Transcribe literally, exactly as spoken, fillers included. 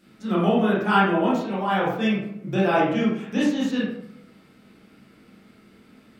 in a moment of time, a once in a while thing that I do. This isn't